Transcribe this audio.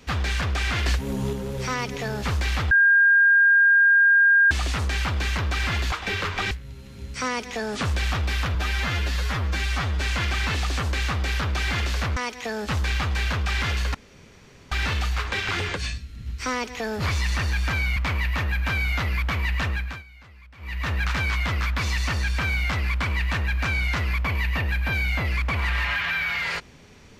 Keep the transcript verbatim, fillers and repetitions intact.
Hardcore. Hardcore. Hardcore. Hardcore.